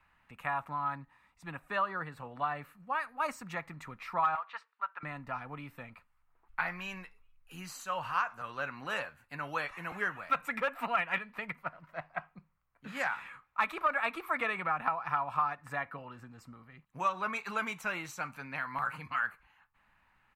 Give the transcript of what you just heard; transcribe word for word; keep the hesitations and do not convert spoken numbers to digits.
decathlon. He's been a failure his whole life. Why why subject him to a trial? Just let the man die. What do you think? I mean, he's so hot, though. Let him live in a way, in a weird way. That's a good point. I didn't think about that. Yeah. I keep under, I keep forgetting about how, how hot Zach Gold is in this movie. Well, let me let me tell you something there, Marky Mark.